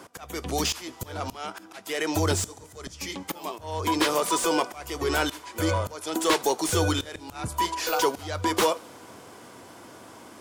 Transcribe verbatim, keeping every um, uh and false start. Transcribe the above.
Stop it bullshit when I'm mine. I get it more than circle for the street. Put my all in the hustle, so my pocket when I leave. Big boys on top, Boku, so we let him speak. Joey, I paper.